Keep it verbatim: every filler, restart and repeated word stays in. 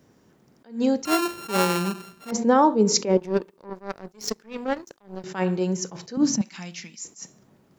A Newton hearing has now been scheduled over a disagreement on the findings of two psychiatrists